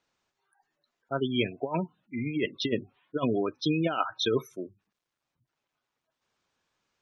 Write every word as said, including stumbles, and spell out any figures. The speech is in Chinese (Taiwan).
他的眼光与眼见让我惊讶折服。